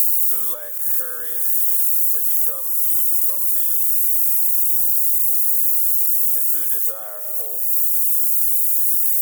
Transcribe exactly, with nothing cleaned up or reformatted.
who lack courage, which comes from thee, and who desire hope